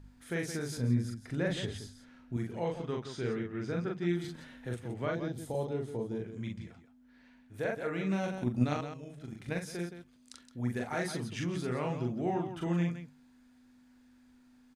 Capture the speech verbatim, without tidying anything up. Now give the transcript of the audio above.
faces and his clashes with Orthodox uh, representatives have provided fodder for the media. That arena could now move to the Knesset, with the eyes of Jews around the world turning